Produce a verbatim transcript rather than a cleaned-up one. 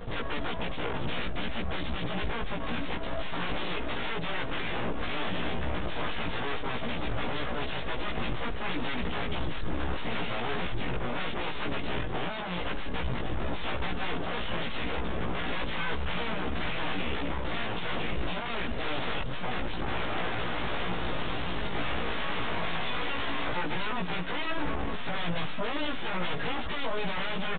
Самое сложное, самое крепкое, вы на радио